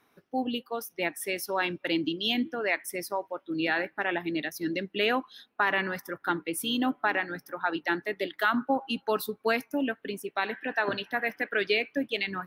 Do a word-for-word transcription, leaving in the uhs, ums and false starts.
públicos, de acceso a emprendimiento, de acceso a oportunidades para la generación de empleo, para nuestros campesinos, para nuestros habitantes del campo y, por supuesto, los principales protagonistas de este proyecto y quienes nos